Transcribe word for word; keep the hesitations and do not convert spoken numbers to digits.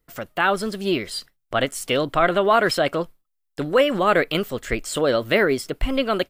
for thousands of years, but it's still part of the water cycle. The way water infiltrates soil varies depending on the